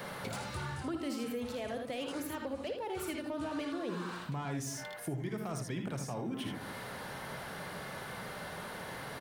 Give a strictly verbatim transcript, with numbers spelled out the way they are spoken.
Muitos dizem que ela tem um sabor bem parecido com o do amendoim. Mas formiga faz bem para a saúde?